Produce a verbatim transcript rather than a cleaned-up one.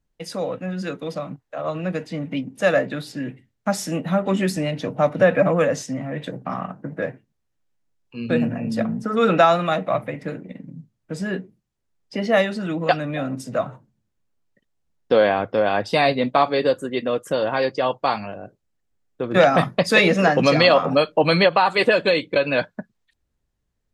没错，那就是有多少人达到那个境地。再来就是他十他过去十年九趴，不代表他未来十年还会九趴啊，对不对？所以很难讲，嗯，这是为什么大家都那么爱巴菲特的原因。可是接下来又是如何呢？没有人知道。对啊，对啊，现在连巴菲特之间都撤了，他就交棒了，对不对？对啊，所以也是难讲啊。我们没有，我们我们没有巴菲特可以跟了。